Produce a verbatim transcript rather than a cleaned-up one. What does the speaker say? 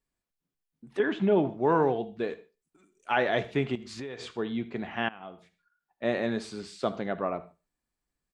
there's no world that I, I think exists where you can have, and, and this is something I brought up